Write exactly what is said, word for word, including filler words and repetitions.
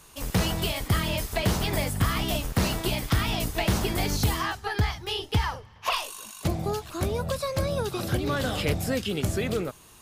Freaking, I ain't faking this. I ain't freaking, I ain't faking this. Shut up and let me go. Hey! ここ海浴じゃないようですね。当たり前だ。血液に水分が